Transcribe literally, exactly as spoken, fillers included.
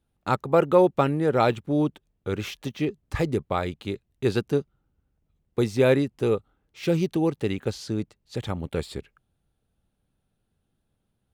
اکبر گوٚو پننہِ راجپوت رشتہٕ چہِ تھدِ پایہِ کہِ عزتہٕ، پزیٲرِ تہٕ شٲہی طور طریقس سۭتۍ سٮ۪ٹھاہ مُتٲثِر۔